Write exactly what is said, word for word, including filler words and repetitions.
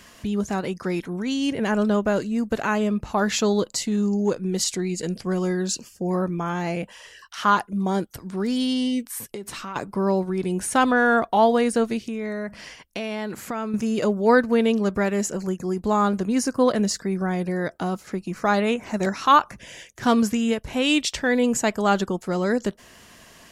be without a great read, and I don't know about you, but I am partial to mysteries and thrillers for my hot month reads. It's hot girl reading summer always over here, and from the award-winning librettist of Legally Blonde the musical and the screenwriter of Freaky Friday, Heather Hach, comes the page-turning psychological thriller The